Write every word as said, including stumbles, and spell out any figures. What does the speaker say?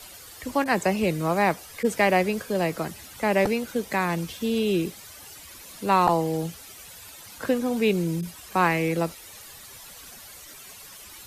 ทุกคนอาจจะเห็นว่าแบบคือ skydiving คืออะไรก่อน skydiving คือการที่เราขึ้นเครื่องบินไปแล้ว